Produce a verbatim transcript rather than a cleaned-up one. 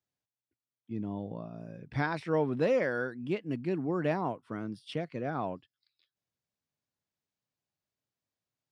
you know, uh, pastor over there getting a good word out, friends. Check it out.